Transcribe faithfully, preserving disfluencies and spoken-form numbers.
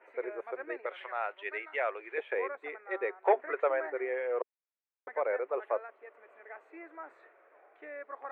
realizzazione dei personaggi e dei dialoghi decenti ed è completamente parere dal fatto